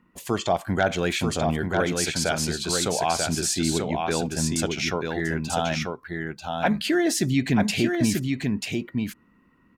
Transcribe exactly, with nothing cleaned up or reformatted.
First off, congratulations First on off, your congratulations great success. It's just so awesome to see what you built in such a short period of time. I'm curious if you can I'm take me if you can take me